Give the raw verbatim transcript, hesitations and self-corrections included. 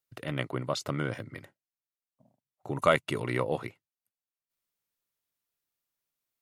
ennen kuin vasta myöhemmin, kun kaikki oli jo ohi.